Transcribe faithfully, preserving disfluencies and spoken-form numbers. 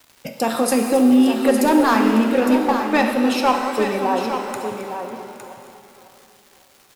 Achos aethon ni gyda nain i brynu popeth yn y siop dwi'n ei lai.